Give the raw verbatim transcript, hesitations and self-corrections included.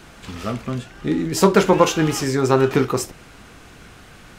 Zamknąć. I są też poboczne misje związane tylko z